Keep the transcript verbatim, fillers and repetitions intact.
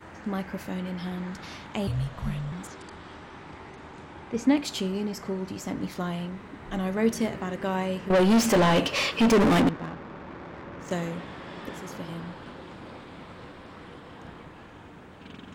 Microphone in hand, Amy grins. This next tune is called You Sent Me Flying, and I wrote it about a guy who I used to like who didn't like me back. So, this is for him.